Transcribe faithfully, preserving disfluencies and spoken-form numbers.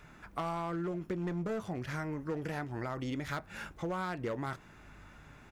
เอ่อลงเป็นเมมเบอร์ของทางโรงแรมของเราดีไหมครับเพราะว่าเดี๋ยวมา